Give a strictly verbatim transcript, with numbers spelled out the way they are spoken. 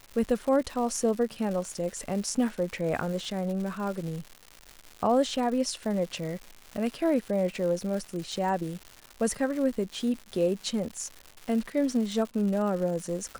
with the four tall silver candlesticks and snuffer tray on the shining mahogany. All the shabbiest furniture, and the Carey furniture was mostly shabby, was covered with a cheap, gay chintz, and crimson Jacqueminot roses